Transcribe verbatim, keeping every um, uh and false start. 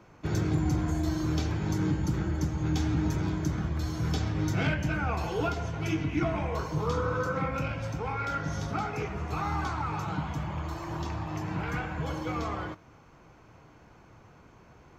And now, let's meet your Providence Flyers starting five. At Woodguard.